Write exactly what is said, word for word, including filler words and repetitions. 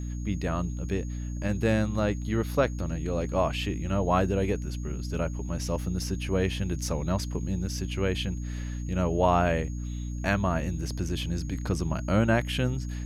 be down a bit, and then like you reflect on it. You're like, oh shit, you know, why did I get this bruise? Did I put myself in this situation? Did someone else put me in this situation? You know, why am I in this position? Is it because of my own actions?